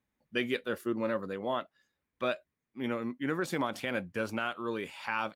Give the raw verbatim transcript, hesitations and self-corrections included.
they get their food whenever they want. But, you know, University of Montana does not really have